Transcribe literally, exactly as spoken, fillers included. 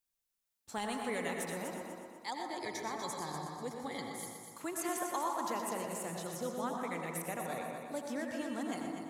Planning for your next trip? Elevate your travel style with Quince. Quince has all the jet-setting essentials you'll want for your next getaway, like European linen,